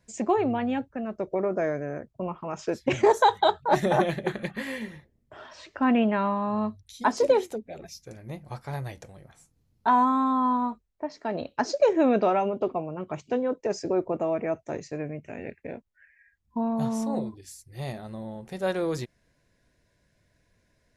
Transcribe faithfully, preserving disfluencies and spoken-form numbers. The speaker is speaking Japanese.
すごいマニアックなところだよね、この話って。そうですね。確かにな。聞いてる足で、人からしたらね、わからないと思います。ああ、確かに。足で踏むドラムとかもなんか人によってはすごいこだわりあったりするみたいだけど。あ、そうあですね。あの、ペダルを